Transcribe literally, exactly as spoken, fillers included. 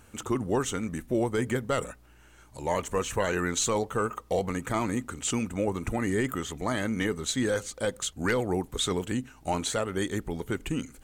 could worsen before they get better. A large brush fire in Selkirk, Albany County, consumed more than twenty acres of land near the C S X railroad facility on Saturday, April the fifteenth.